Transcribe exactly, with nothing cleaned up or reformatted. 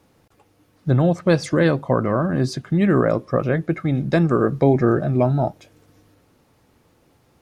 The Northwest Rail Corridor is a commuter rail project between Denver, Boulder, and Longmont.